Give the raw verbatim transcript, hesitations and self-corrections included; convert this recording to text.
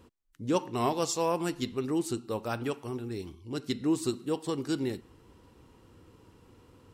ยกหนอก็ซ้อมให้จิตมันรู้สึกต่อการยกของนั่นเองเมื่อจิตรู้สึกยกส้นขึ้นเนี่ย